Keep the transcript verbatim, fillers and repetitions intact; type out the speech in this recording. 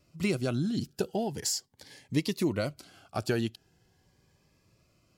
blev jag lite avis. Vilket gjorde att jag gick